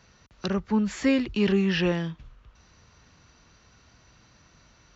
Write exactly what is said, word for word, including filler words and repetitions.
рапунцель и рыжая